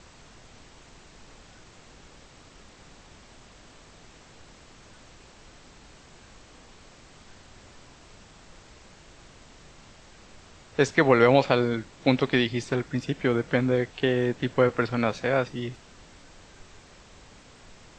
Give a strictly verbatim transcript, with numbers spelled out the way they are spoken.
Es que volvemos al punto que dijiste al principio, depende de qué tipo de persona seas y